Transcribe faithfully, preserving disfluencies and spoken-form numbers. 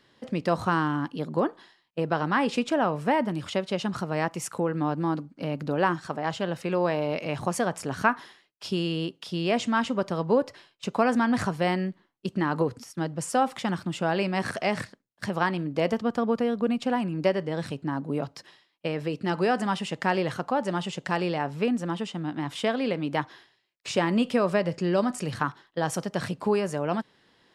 מתוך הארגון. ברמה האישית של העובד, אני חושבת שיש שם חוויית תסכול מאוד מאוד גדולה, חוויה של אפילו חוסר הצלחה, כי, כי יש משהו בתרבות שכל הזמן מכוון התנהגות. זאת אומרת, בסוף כשאנחנו שואלים איך, איך חברה נמדדת בתרבות הארגונית שלה, היא נמדדת דרך התנהגויות. והתנהגויות זה משהו שקל לי לחכות, זה משהו שקל לי להבין, זה משהו שמאפשר לי למידה. כשאני כעובדת לא מצליחה לעשות את החיקוי הזה, או לא